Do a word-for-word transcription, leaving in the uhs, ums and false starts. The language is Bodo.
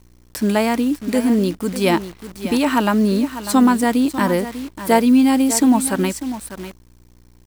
थुनलाइयारि दोहोननि गुदिया बे हालामनि समाजारि आरो जारिमिनारि सोमावसारनाय